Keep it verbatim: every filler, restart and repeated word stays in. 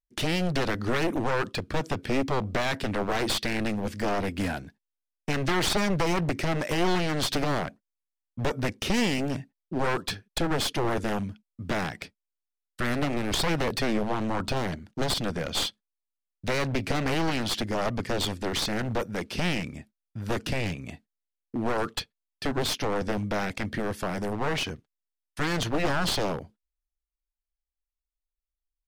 King did a great work to put the people back into right standing with God again. In their sin, they had become aliens to God. But the king worked to restore them back. Friend, I'm going to say that to you one more time. Listen to this. They had become aliens to God because of their sin, but the king, the king, worked to restore them back and purify their worship. Friends, we also